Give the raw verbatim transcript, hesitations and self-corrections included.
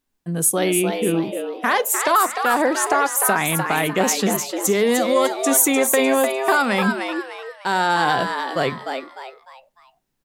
And this lady, this lady who lady had, had stopped, stopped at her stop sign, but I guess just didn't, didn't look to see if anyone was coming, coming. Uh, uh, like, like, like